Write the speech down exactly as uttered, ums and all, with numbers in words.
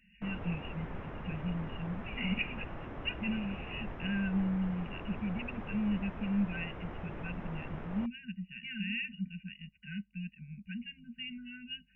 Weil ich vor zwei Wochen ja in Rom war, hatte ich ja erzählt und Raphaels Grab dort im Pantheon gesehen habe.